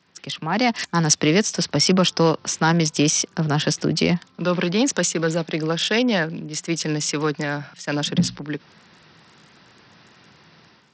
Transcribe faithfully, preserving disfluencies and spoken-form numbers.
Мария. Анна, приветствую. Спасибо, что с нами здесь, в нашей студии. Добрый день. Спасибо за приглашение. Действительно, сегодня вся наша республика